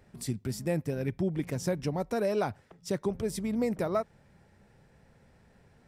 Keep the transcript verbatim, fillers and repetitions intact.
Il presidente della Repubblica Sergio Mattarella si è comprensibilmente alla